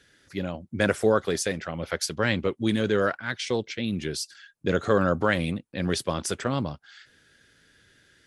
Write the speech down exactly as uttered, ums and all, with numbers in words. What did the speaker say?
you know, metaphorically saying trauma affects the brain, but we know there are actual changes that occur in our brain in response to trauma.